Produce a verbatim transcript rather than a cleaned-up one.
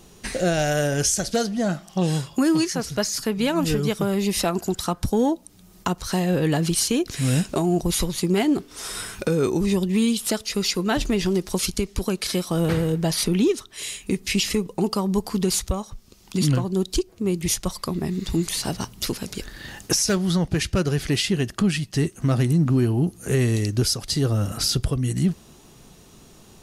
Euh, ça se passe bien. Oh. Oui, oui, ça se passe très bien. Je veux dire, euh, j'ai fait un contrat pro après euh, l'A V C ouais. en ressources humaines. Euh, aujourd'hui, certes, je suis au chômage, mais j'en ai profité pour écrire euh, bah, ce livre. Et puis, je fais encore beaucoup de sport. Du sport ouais. nautique, mais du sport quand même. Donc ça va, tout va bien. Ça vous empêche pas de réfléchir et de cogiter, Marilyn Gouérou, et de sortir euh, ce premier livre